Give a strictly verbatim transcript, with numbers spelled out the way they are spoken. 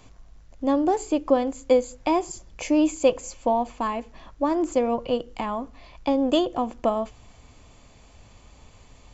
Number sequence IS S three six four five one Zero eight L and Date of birth